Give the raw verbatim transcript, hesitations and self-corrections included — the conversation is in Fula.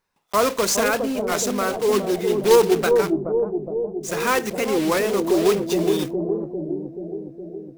holko saabi asaman o jogi doobu baka sahaji kadi wayno ko wojjini